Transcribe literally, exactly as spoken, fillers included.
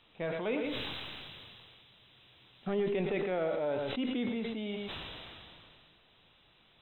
carefully. Now you can take a, a C P V C